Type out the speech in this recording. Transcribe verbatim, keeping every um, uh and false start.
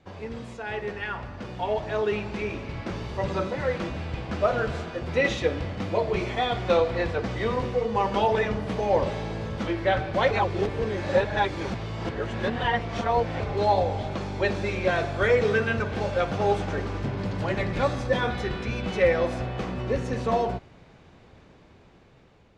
Inside and out, all L E D. From the Mary Butters edition, what we have though is a beautiful marmoleum floor. We've got white aluminum and bed magnet. There's natural walls with the uh, gray linen upholstery. When it comes down to details, this is all